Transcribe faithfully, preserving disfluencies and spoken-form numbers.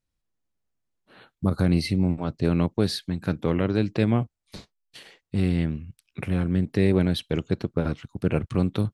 Bacanísimo, Mateo. No, pues me encantó hablar del tema. Em, realmente, bueno, espero que te puedas recuperar pronto.